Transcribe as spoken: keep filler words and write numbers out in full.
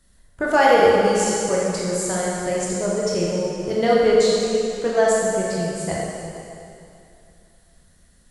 provided at least according to a sign placed above the table that no bid should be for less than fifteen cents.